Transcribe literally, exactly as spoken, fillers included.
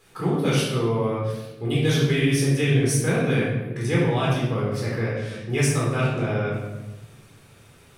Круто, что у них даже появились отдельные стенды, где была, типа, всякая нестандартная